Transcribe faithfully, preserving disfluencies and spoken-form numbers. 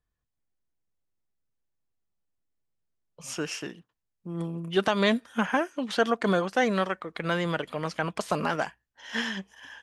Sí, sí. Mm, Yo también, ajá, ser lo que me gusta y no reco- que nadie me reconozca, no pasa nada.